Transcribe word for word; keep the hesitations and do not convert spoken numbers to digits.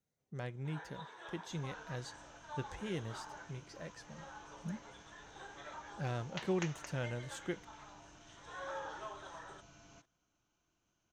Magneto, pitching it as The Pianist meets X-Men. Hmm? Um, according to Turner, the script